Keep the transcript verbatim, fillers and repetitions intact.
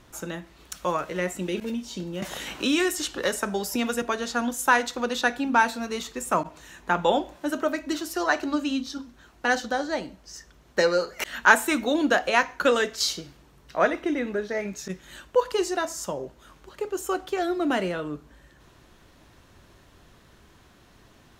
né? Ó, ele é assim bem bonitinha. E esses, essa bolsinha você pode achar no site que eu vou deixar aqui embaixo na descrição, tá bom? Mas aproveita e deixa o seu like no vídeo para ajudar a gente. Tá bom? A segunda é a Clutch. Olha que linda, gente. Por que girassol? Porque a pessoa que ama amarelo.